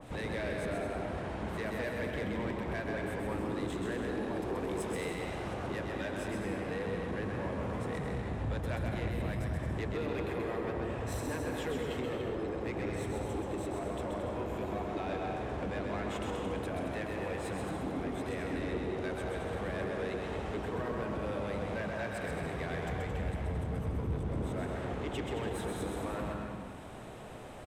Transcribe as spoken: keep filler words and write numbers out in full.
Hey guys, uh, see, I think I kept going to paddling for one with each red ball on his head. Yep, that's him in there with the red ball on his head. But uh, yeah, like, the ability to come around, but it's not necessarily keep up with the big and the small with this hard time. I'll fill up low about lunchtime, but uh, definitely some waves down there. That's where the crowd will be. But Currumbin early, that, that's going to be the game to beat those points worth of as well. So, hit your points for some fun.